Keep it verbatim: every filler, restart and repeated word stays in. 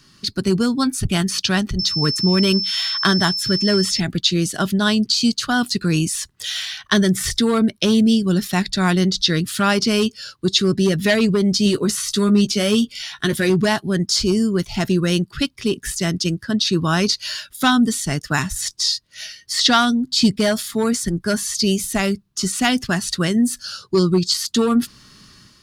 but they will once again strengthen towards morning, and that's with lowest temperatures of nine to twelve degrees. And then Storm Amy will affect Ireland during Friday, which will be a very windy or stormy day and a very wet one too, with heavy rain quickly extending countrywide from the southwest. Strong to gale force and gusty south to southwest winds will reach storm